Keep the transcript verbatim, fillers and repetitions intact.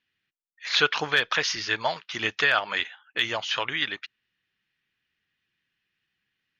Il se trouvait précisément qu'il était armé, ayant sur lui l'épée.